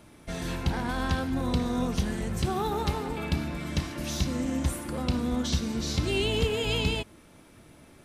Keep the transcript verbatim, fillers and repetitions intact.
A może to wszystko się śni?